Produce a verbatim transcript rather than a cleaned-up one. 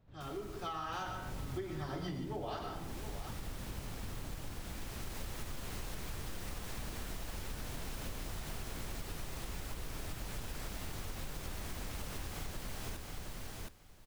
หาลูกค้าวิ่งหาหญิงปะวะ